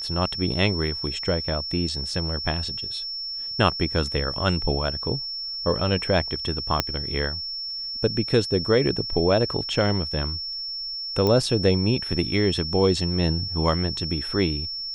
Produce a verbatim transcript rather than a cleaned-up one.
not to be angry if we strike out these and similar passages, not because they are unpoetical or unattractive to the popular ear, but because the greater the poetical charm of them, the lesser they meet for the ears of boys and men who are meant to be free